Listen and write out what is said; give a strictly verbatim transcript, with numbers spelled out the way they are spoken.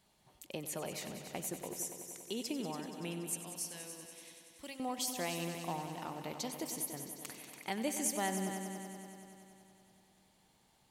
insulation, I suppose. Eating more means also putting more strain on our digestive system. And this is when